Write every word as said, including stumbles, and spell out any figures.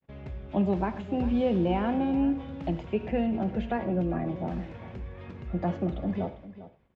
Und so wachsen wir, lernen, entwickeln und gestalten gemeinsam. Und das macht unglaublich.